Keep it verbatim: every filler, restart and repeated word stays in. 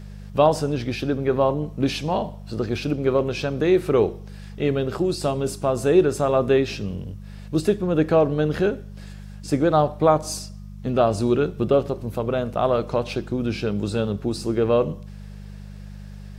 weil sie nicht geschrieben geworden, Lishma, sie ist doch geschrieben geworden, Hashem die Frau. Im Menchusam ist Paseres Aladation. Wo steht man mit der Korn Menche? Sie gewinnen auf Platz in der Asura, wo dort hat man verbrennt alle Kotsche Kudische, wo sie einen Pustel geworden.